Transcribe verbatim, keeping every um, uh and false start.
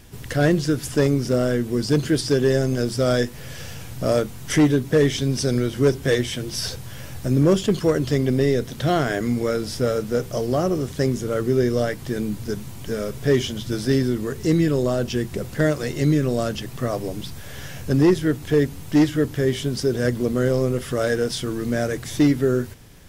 kinds of things I was interested in as I uh, treated patients and was with patients. And the most important thing to me at the time was uh, that a lot of the things that I really liked in the uh, patient's diseases were immunologic, apparently immunologic problems. And these were, pa these were patients that had glomerulonephritis or rheumatic fever.